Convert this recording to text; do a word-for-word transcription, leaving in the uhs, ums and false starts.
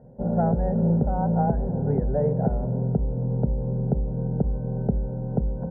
How many times we lay down?